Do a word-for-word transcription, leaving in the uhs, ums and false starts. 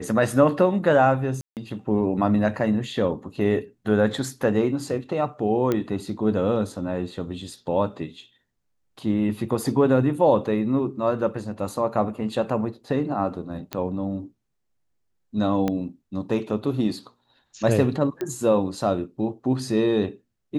Mas não tão grave assim, tipo, uma mina cair no chão, porque durante os treinos sempre tem apoio, tem segurança, né? Eles chamam de spotted, que ficam segurando em volta. E no- na hora da apresentação acaba que a gente já tá muito treinado, né? Então não, não, não tem tanto risco. Mas tem Sei. muita lesão, sabe? Por, por ser.